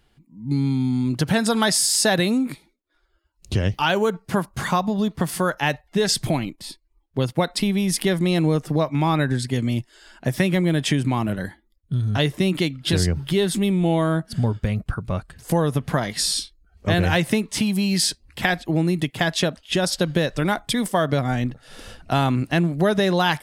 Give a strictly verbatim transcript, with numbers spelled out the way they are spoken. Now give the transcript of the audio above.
Mm, depends on my setting. Okay. I would pr- probably prefer at this point, with what T Vs give me and with what monitors give me, I think I'm going to choose monitor. Mm-hmm. I think it just gives me more. It's more bang per buck for the price. Okay. And I think T Vs catch will need to catch up just a bit. They're not too far behind. Um, and where they lack